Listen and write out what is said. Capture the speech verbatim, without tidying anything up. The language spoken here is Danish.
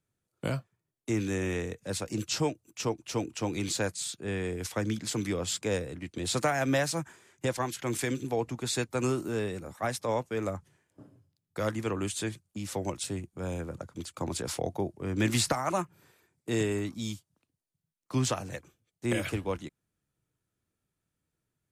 Ja. En, øh, altså en tung, tung, tung, tung indsats øh, fra Emil, som vi også skal lytte med. Så der er masser her frem til klokken femten, hvor du kan sætte dig ned, øh, eller rejse dig op, eller gøre lige, hvad du har lyst til, i forhold til, hvad, hvad der kommer til at foregå. Øh, men vi starter øh, i Guds eget land. Det ja. Kan du godt lide.